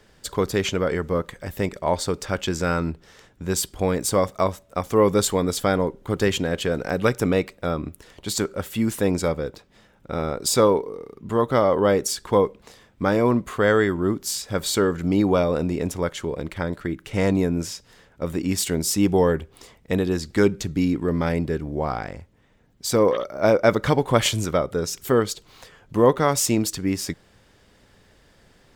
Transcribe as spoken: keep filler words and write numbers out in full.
This quotation about your book, I think, also touches on this point. So I'll I'll, I'll throw this one, this final quotation at you, and I'd like to make um, just a, a few things of it. Uh, so Brokaw writes, quote, "My own prairie roots have served me well in the intellectual and concrete canyons of the eastern seaboard, and it is good to be reminded why." So I have a couple questions about this. First, Brokaw seems to be